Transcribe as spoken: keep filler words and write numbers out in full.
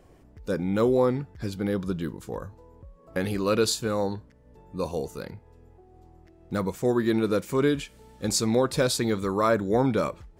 that no one has been able to do before. And he let us film the whole thing. Now before we get into that footage, and some more testing of the ride warmed up,